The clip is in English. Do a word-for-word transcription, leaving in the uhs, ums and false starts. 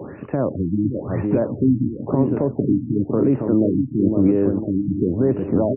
It's terrible. That possibly for at least the next few years, this, that,